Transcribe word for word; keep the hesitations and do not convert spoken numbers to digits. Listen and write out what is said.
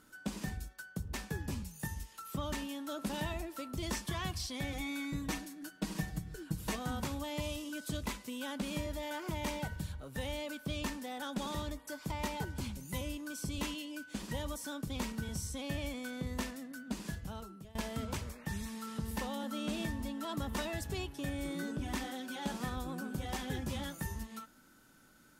for being the perfect distraction, for the way you took the idea that I had of everything that I wanted to have. It made me see there was something missing. Oh yeah. For the ending of my first begin. Yeah, yeah, oh, yeah, yeah.